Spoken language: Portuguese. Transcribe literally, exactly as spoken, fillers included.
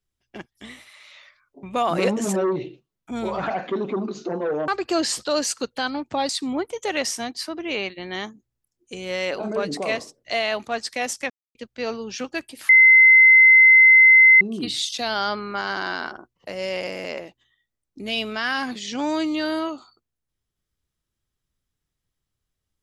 Bom, eu, Não, mas hum, aquele que nunca se tornou homem. sabe que eu estou escutando um podcast muito interessante sobre ele, né? É É um mesmo, podcast, qual? é um podcast que é feito pelo Juca que, que Hum, chama é, Neymar Júnior